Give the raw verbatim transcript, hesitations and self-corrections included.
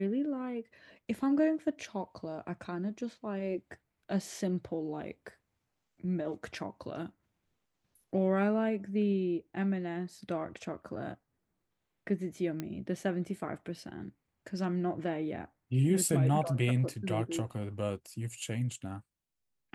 really like if I'm going for chocolate, I kind of just like a simple like milk chocolate. Or I like the M and S dark chocolate because it's yummy, the seventy-five percent, because I'm not there yet You used with to my not dark be into chocolate dark baby. chocolate, but you've changed now.